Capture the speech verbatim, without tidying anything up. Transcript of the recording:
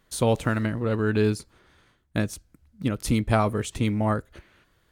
Soul Tournament or whatever it is, and it's, you know, Team Pal versus Team Mark.